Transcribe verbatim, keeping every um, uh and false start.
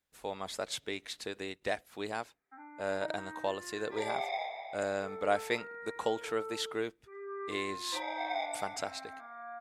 foremost, that speaks to the depth we have uh, and the quality that we have. Um, but I think the culture of this group is fantastic.